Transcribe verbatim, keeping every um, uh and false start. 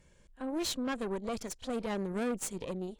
"I wish Mother would let us play down the road," said Emmy.